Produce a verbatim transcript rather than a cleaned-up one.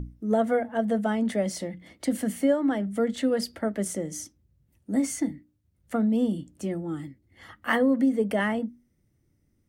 lover of the vine dresser, to fulfill my virtuous purposes. Listen, for me, dear one, I will be the guide